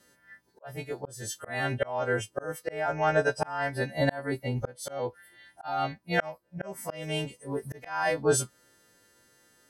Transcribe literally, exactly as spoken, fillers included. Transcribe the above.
I think it was his granddaughter's birthday on one of the times and, and everything. But so, um, you know, no flaming. The guy was